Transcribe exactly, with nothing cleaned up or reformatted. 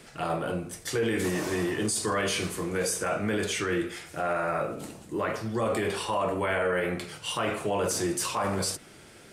Um, and clearly the, the inspiration from this, that military, uh, like rugged, hard-wearing, high-quality, timeless